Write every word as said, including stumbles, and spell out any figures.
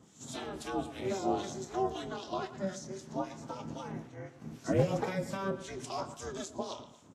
Are you okay, son? She talks through this ball.